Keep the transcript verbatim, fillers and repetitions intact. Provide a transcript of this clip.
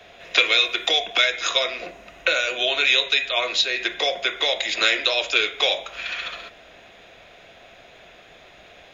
terwyl de kok bed gaan uh, wonder die hele tyd aan sê, the cock, the cock is named after a cock.